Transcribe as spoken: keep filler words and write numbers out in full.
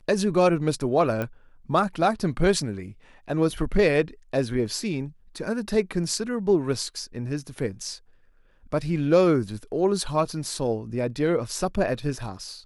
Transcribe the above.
As regarded Mister Waller, Mike liked him personally and was prepared, as we have seen, to undertake considerable risks in his defence. But he loathed with all his heart and soul the idea of supper at his house.